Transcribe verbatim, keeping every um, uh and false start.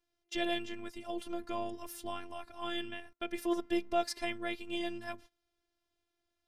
jet engine with the ultimate goal of flying like Iron Man. But before the big bucks came raking in,